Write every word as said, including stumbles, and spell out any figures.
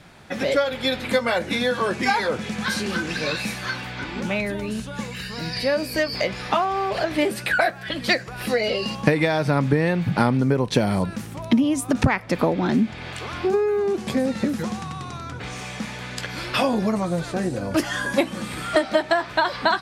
Okay. Try to get it to come out here or here. Jesus. Mary and Joseph and all of his carpenter friends. Hey guys, I'm Ben. I'm the middle child. And he's the practical one. Okay, here we go. Oh, what am I going to say, though?